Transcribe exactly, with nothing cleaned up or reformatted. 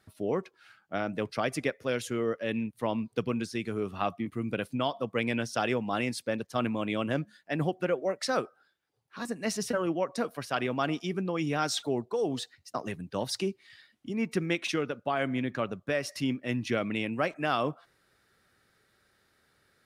afford. Um, they'll try to get players who are in from the Bundesliga who have been proven, but if not, they'll bring in a Sadio Mane and spend a ton of money on him and hope that it works out. Hasn't necessarily worked out for Sadio Mane, even though he has scored goals. It's not Lewandowski. You need to make sure that Bayern Munich are the best team in Germany. And right now,